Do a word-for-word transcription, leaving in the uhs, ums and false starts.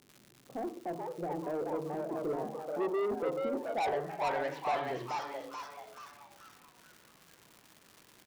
Cost of example in particular reveals a huge challenge for the respondents.